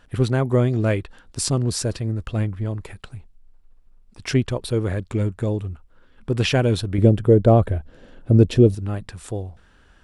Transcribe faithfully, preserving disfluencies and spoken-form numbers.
It was now growing late. The sun was setting in the plain beyond Ketley. The treetops overhead glowed golden, but the shadows had begun to grow darker, and the chill of the night to fall.